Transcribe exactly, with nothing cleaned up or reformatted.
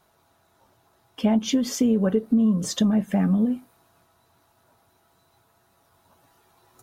Can't you see what it means to my family?